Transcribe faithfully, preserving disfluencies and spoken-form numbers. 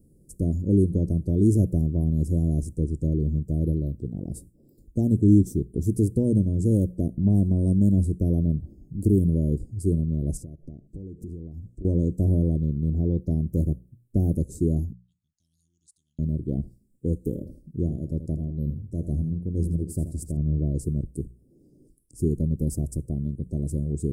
sitä öljyntuotantoa lisätään vaan, ja se ajaa sitten sitä öljyn hintaa edelleenkin alas. Tämä on niin kuin yksi juttu. Sitten se toinen on se, että maailmalla on menossa tällainen green wave siinä mielessä, että poliittisilla puolilla tahoilla niin, niin halutaan tehdä päätöksiä energian eteen. Ja, ja tota, no, niin, tätähän niin kuin esimerkiksi Saksasta on hyvä esimerkki siitä, miten satsataan niin kuin tällaiseen uusiin